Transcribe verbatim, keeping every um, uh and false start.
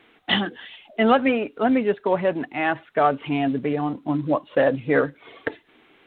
And let me let me just go ahead and ask God's hand to be on, on what's said here.